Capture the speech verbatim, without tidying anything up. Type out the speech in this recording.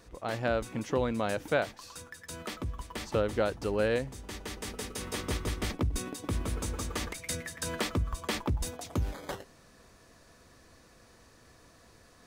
I have controlling my effects. So I've got delay,